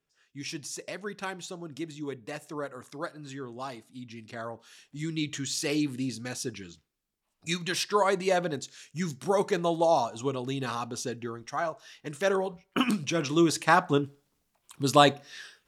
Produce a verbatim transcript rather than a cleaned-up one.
You should say, every time someone gives you a death threat or threatens your life, E. Jean Carroll, you need to save these messages. You've destroyed the evidence. You've broken the law, is what Alina Habba said during trial. And federal Judge Lewis Kaplan was like,